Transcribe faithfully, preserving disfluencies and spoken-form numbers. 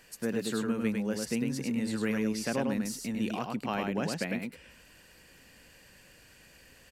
that it's removing listings in Israeli settlements in the occupied West Bank.